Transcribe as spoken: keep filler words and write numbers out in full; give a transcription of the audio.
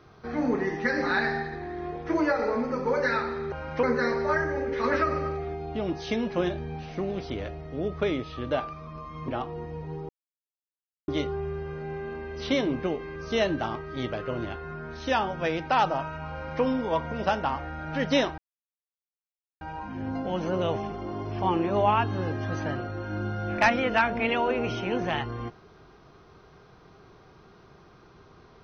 助力天才，祝愿我们的国家更加繁荣昌盛。用青春书写吴愧时的文章，庆祝建党一百周年，向伟大的中国共产党致敬。我是个放牛娃子出身，感谢他给了我一个新生。